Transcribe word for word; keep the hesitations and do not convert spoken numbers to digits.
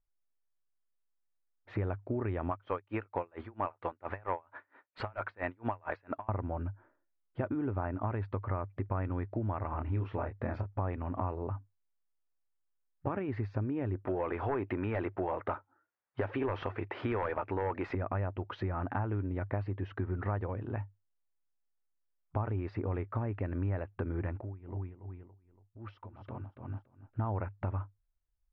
Siellä kurja maksoi kirkolle jumalatonta veroa saadakseen jumalaisen armon, ja ylväin aristokraatti painui kumaraan hiuslaitteensa painon alla. Pariisissa mielipuoli hoiti mielipuolta, ja filosofit hioivat loogisia ajatuksiaan älyn ja käsityskyvyn rajoille. Pariisi oli kaiken mielettömyyden kuilu, uskomaton, naurettava.